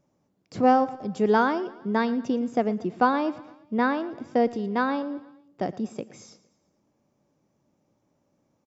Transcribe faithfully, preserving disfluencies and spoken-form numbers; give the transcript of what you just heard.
twelfth July nineteen seventy five, nine thirty nine thirty six.